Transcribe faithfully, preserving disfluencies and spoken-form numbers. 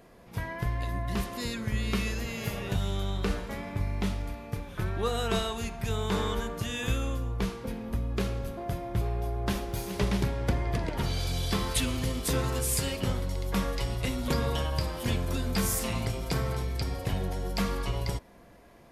And if they really are, what are we gonna do? Tune into the signal in your frequency.